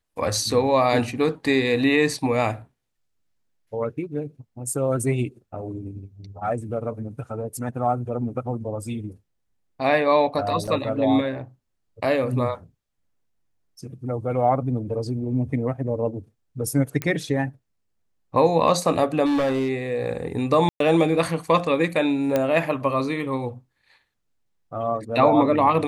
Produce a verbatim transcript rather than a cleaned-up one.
بس مم. هو انشيلوتي ليه اسمه يعني. هو اكيد يعني. بس هو زهق او عايز يدرب المنتخبات، سمعت انه عايز يدرب المنتخب البرازيلي. ايوه هو كانت فلو اصلا قبل جاله عرض، ما. ايوه اسمع. لو جاله عرض من البرازيل ممكن يروح يدربه، بس ما افتكرش يعني. هو اصلا قبل ما ي- ينضم ريال مدريد اخر فتره دي كان رايح البرازيل هو. اه جاله اول ما عرض. جاله عرض من